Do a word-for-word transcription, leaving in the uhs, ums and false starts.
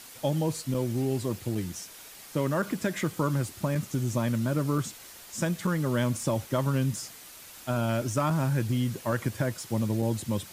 almost no rules or police. So an architecture firm has plans to design a metaverse centering around self-governance. Uh, Zaha Hadid Architects, one of the world's most